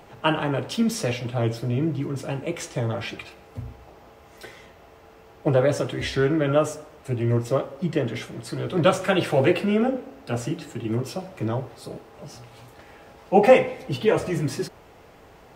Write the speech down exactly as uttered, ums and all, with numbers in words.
an einer Teams-Session teilzunehmen, die uns ein Externer schickt. Und da wäre es natürlich schön, wenn das für die Nutzer identisch funktioniert. Und das kann ich vorwegnehmen. Das sieht für die Nutzer genau so aus. Okay, ich gehe aus diesem System.